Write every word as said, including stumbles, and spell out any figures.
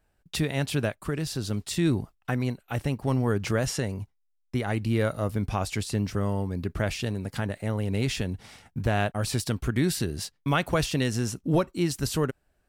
to answer that criticism too, I mean, I think when we're addressing the idea of imposter syndrome and depression and the kind of alienation that our system produces, my question is, is what is the sort of